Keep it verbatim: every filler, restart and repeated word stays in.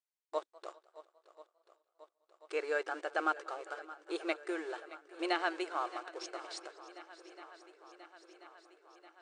Kirjoitan tätä matkalta. Ihme kyllä. Minähän vihaan matkustamista.